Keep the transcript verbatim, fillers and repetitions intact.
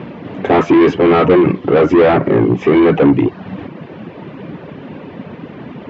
Kasi Viswanathan Razia in Sinnathambi.